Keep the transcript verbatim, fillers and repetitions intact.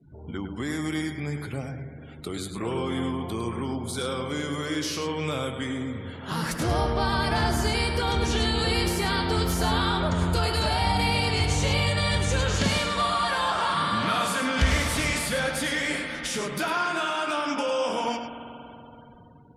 Любив рідний край, той зброю до рук взяв і вийшов на бій. А хто паразитом живився тут сам, той двері відчинив чужим ворогам. На землі цій святі, що дана нам Богом,